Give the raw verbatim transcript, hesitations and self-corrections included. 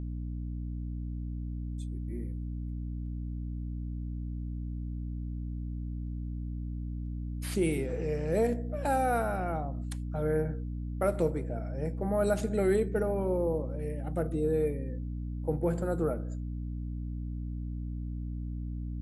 Sí. Sí, eh, es para, a ver, para tópica. Es como el aciclovir, pero eh, a partir de compuestos naturales.